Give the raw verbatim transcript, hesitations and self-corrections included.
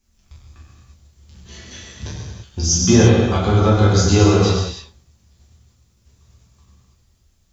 сбер а когда как сделать